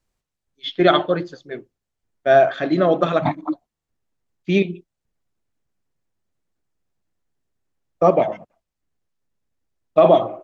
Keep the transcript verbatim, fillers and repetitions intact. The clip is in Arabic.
يشتري عقار يستثمره. فخليني اوضح لك في طبعا طبعا